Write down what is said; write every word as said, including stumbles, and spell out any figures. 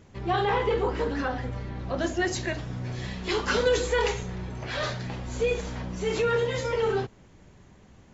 Ya nerede bu kadın? Kalkın. Odasına çıkarın. Ya konuşsanız. Siz, siz gördünüz mü Nur'u?